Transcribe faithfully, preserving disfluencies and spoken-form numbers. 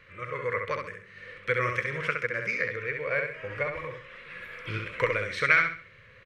no nos corresponde, pero no tenemos alternativa. Yo le digo, a ver, pongámonos con la visión A,